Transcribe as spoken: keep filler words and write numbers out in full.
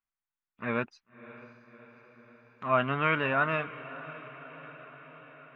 Evet. Aynen öyle. Yani